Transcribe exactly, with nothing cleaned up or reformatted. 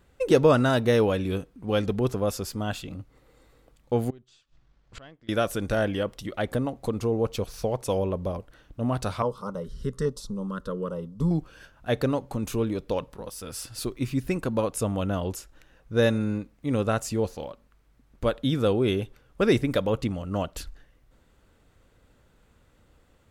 Think about another guy while you while the both of us are smashing, of which, frankly, that's entirely up to you. I cannot control what your thoughts are all about. No matter how hard I hit it, no matter what I do, I cannot control your thought process. So if you think about someone else, then, you know, that's your thought. But either way, whether you think about him or not,